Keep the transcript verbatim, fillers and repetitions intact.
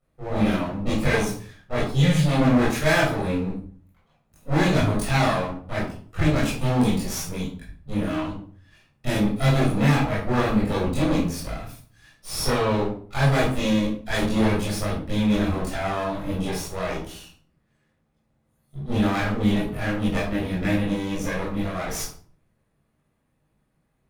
you know, because like usually when we're traveling, we're in the hotel like pretty much only to sleep, you know, and other than that, like we're on the go doing stuff. So I like the idea of just like being in a hotel and just like, you know, I don't need I don't need that many amenities. I don't need a lot of